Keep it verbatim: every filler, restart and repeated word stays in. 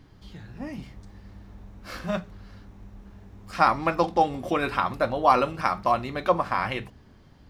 ถามมันตรงๆควรจะถามแต่เมื่อวานแล้วมึงถามตอนนี้มันก็มาหาเหตุ